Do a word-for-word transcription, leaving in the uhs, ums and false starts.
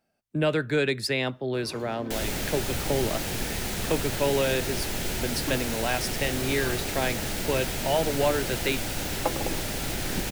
Another good example is around, like, Coca-Cola. Coca-Cola has been spending the last ten years trying to put all the water that they